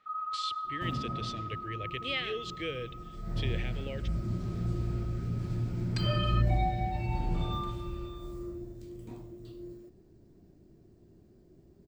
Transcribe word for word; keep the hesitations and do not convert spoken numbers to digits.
experienced it to some degree. Like it yeah. feels good to have a large.